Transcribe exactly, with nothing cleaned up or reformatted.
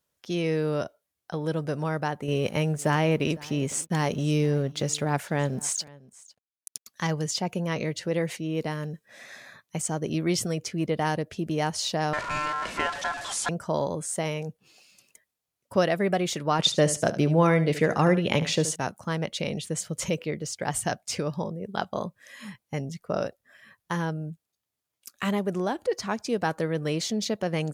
you a little bit more about the anxiety piece that you just referenced. I was checking out your Twitter feed and I saw that you recently tweeted out a P B S show, Sinkholes, saying, quote, everybody should watch this, but be warned, if you're already anxious about climate change, this will take your distress up to a whole new level, end quote. Um, and I would love to talk to you about the relationship of anxiety